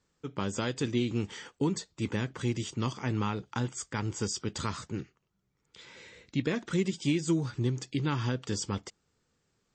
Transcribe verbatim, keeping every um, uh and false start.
beiseite legen und die Bergpredigt noch einmal als Ganzes betrachten. Die Bergpredigt Jesu nimmt innerhalb des Matthäus